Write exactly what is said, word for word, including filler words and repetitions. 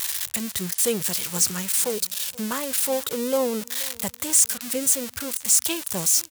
And to think that it was my fault, my fault alone, that this convincing proof escaped us.